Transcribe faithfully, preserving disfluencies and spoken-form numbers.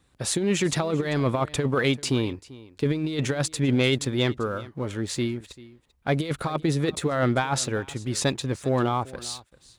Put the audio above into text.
As soon as your telegram of October eighteenth, giving the address to be made to the Emperor, was received, I gave copies of it to our ambassador to be sent to the Foreign Office.